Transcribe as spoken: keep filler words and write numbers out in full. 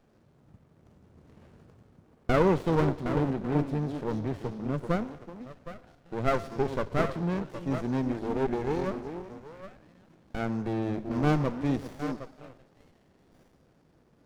I also want to bring the greetings from Bishop Nathan, who has close attachment. His name is already here. And the Mama Peace,